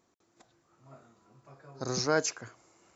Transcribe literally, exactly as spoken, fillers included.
ржачка